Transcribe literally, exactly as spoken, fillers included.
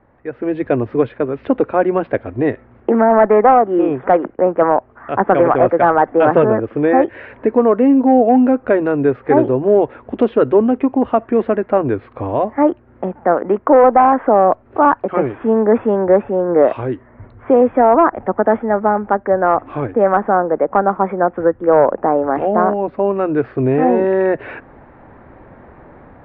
休み時間の過ごし方ちょっと変わりましたかね。今まで通りしっかり勉強も遊びもよく頑張っています。そうなんですね。はい、でこの連合音楽会なんですけれども、はい、今年はどんな曲を発表されたんですか。はい、えっとリコーダー奏は、えっとはい、シングシングシング、はい、斉唱は、えっと、今年の万博のテーマソングで、はい、この星の続きを歌いました。おー、そうなんですね。はい